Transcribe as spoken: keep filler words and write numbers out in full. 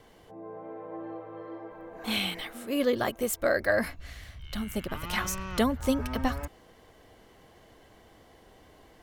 Man, I really like this burger. Don't think about the cows. Don't think about...